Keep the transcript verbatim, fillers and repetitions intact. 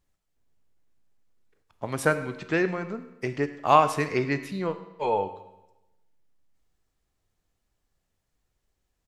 Ama sen multiplayer mi oynadın? Ehliyet... Aa, senin ehliyetin yok.